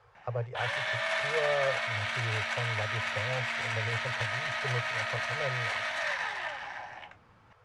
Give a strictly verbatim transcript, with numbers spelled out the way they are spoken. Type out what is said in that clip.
Aber die Architektur, zum Beispiel von La Défense in der Nähe von Paris, benutzt auch von anderen